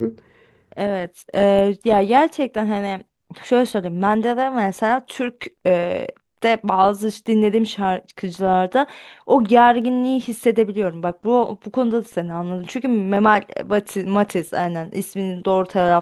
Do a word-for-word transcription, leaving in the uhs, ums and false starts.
Evet, e, ya gerçekten hani şöyle söyleyeyim, bende de mesela Türk e, de bazı işte dinlediğim şarkıcılarda o gerginliği hissedebiliyorum. Bak bu bu konuda da seni anladım. Çünkü Memal Bati- Matiz, aynen ismini doğru